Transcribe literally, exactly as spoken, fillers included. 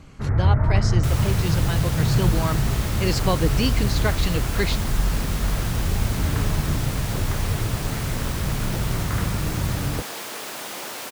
The presses, the pages of my book are still warm. It is called The Deconstruction of Christian.